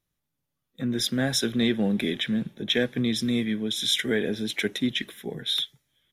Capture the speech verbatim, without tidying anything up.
In this massive naval engagement, the Japanese Navy was destroyed as a strategic force.